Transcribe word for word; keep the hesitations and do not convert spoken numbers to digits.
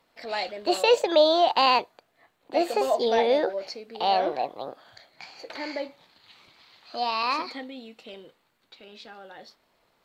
This is me, and this is you, and living. September. Yeah. September, you came changed our lives.